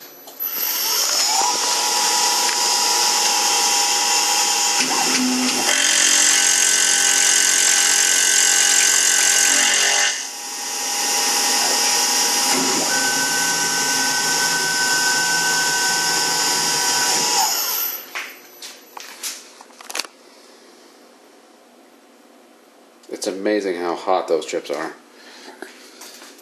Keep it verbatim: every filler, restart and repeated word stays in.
It's amazing how hot those chips are.